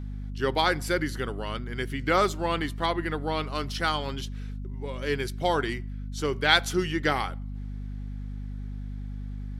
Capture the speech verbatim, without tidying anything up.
Joe Biden said he's going to run, and if he does run, he's probably going to run unchallenged in his party. So that's who you got.